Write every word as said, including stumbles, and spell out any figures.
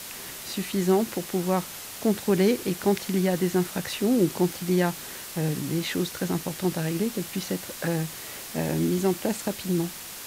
suffisant pour pouvoir contrôler et quand il y a des infractions ou quand il y a euh, des choses très importantes à régler, qu'elles puissent être euh, euh, mises en place rapidement.